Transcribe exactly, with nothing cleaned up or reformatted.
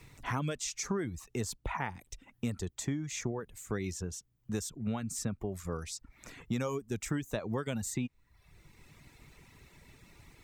How much truth is packed into two short phrases, this one simple verse? You know, the truth that we're going to see